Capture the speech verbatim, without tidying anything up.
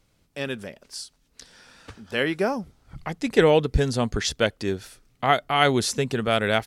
and advance. There you go. I think it all depends on perspective. I, I was thinking about it after